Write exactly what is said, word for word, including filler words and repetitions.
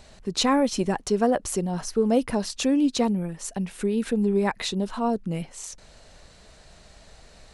The charity that develops in us will make us truly generous and free from the reaction of hardness.